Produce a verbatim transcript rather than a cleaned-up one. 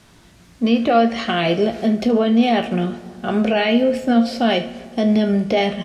Nid oedd haul yn tywynnu arno am rai wythnosau yn nyfnder.